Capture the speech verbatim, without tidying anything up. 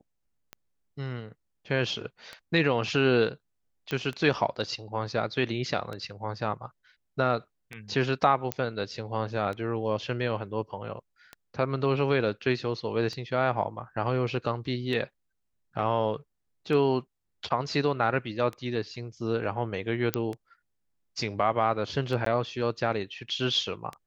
嗯，确实，那种是就是最好的情况下，最理想的情况下嘛。那嗯其实大部分的情况下，就是我身边有很多朋友，他们都是为了追求所谓的兴趣爱好嘛，然后又是刚毕业，然后就长期都拿着比较低的薪资，然后每个月都紧巴巴的，甚至还要需要家里去支持嘛。